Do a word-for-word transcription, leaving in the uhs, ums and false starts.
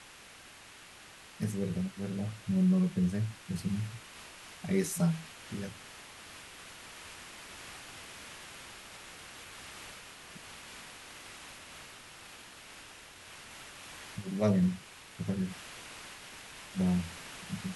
Es verdad, es verdad. No, no lo pensé. Eso no. Ahí está. Fíjate. Vale. Me parece. Va.